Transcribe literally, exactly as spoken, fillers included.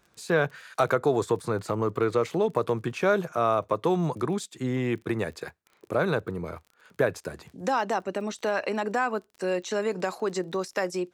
а какого, собственно, это со мной произошло, потом печаль, а потом грусть и принятие. Правильно я понимаю? Пять стадий. Да, да, потому что иногда вот человек доходит до стадии